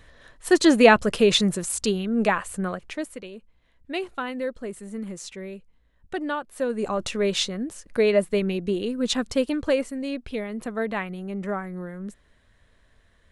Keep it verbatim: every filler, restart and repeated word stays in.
such as the applications of steam, gas, and electricity, may find their places in history, but not so the alterations, great as they may be, which have taken place in the appearance of our dining and drawing rooms.